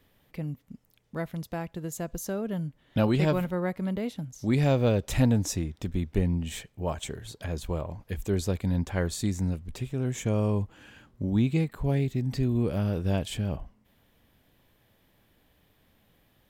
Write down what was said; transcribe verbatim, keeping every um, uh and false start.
can reference back to this episode and now we take have, one of our recommendations. We have a tendency to be binge watchers as well. If there's like an entire season of a particular show, we get quite into uh, that show.